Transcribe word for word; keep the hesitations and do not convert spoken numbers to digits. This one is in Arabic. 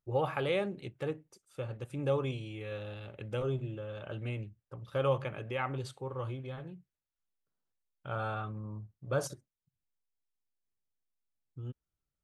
وهو حاليا التالت في هدافين دوري آه، الدوري الألماني. انت متخيل هو كان قد ايه عامل سكور رهيب يعني. آم، بس